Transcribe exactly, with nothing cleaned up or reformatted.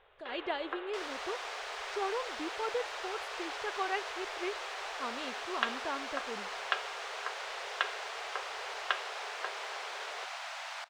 Sky ডাইভিংয়ের মতো চরম বিপদের স্পোর্টস চেষ্টা করার ক্ষেত্রে আমি একটু আমতা আমতা করি।